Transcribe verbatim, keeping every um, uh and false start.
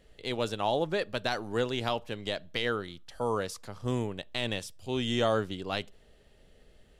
It wasn't all of it, but that really helped him get Barry, Turris, Cahoon, Ennis, Puljujarvi. Like,